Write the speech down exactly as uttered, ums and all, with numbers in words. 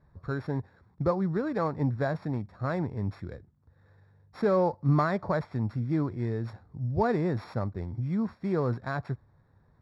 person, but we really don't invest any time into it. So my question to you is, what is something you feel is atrophying